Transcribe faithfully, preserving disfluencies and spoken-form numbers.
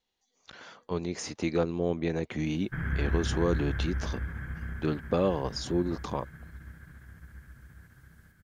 Onyx est également bien accueilli et reçoit le titre de par sous le train.